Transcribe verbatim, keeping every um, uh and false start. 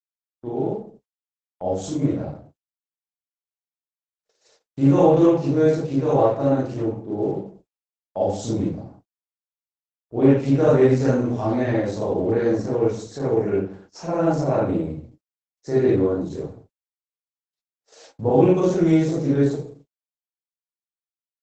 없습니다. 비가 오도록 기도해서 비가 왔다는 기록도 없습니다. 오히려 비가 내리지 않는 광야에서 오랜 세월, 세월을 살아간 사람이 세례 요한이죠. 먹을 것을 위해서 기도해서